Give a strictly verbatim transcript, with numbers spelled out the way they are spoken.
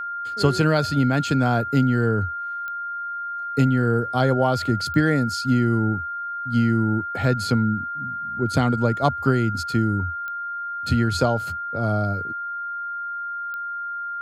So mm-hmm. it's interesting you mentioned that in your in your ayahuasca experience, you you had some what sounded like upgrades to to yourself. Uh,